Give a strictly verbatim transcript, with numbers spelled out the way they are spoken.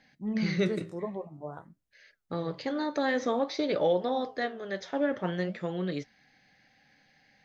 음, 그래서 물어보는 거야. 어, 캐나다에서 확실히 언어 때문에 차별받는 경우는